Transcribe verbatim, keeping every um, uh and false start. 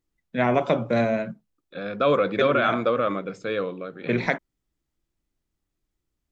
لها علاقة ب- آه، دورة دي دورة يا عم، بال- دورة مدرسية والله يعني. بالحاجة